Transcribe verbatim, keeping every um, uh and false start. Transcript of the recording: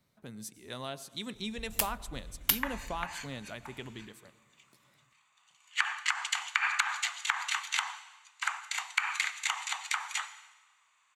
happens unless even even if Fox wins, even if Fox wins, I think it'll be different.